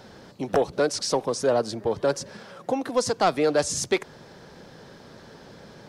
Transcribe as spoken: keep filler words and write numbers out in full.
importantes, que são considerados importantes. Como que você está vendo essa expectativa?